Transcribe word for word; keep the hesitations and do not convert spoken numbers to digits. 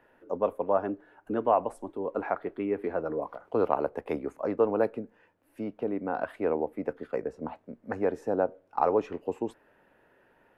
الظرف الراهن أن يضع بصمته الحقيقية في هذا الواقع. قدرة على التكيف أيضا، ولكن في كلمة أخيرة وفي دقيقة إذا سمحت، ما هي رسالة على وجه الخصوص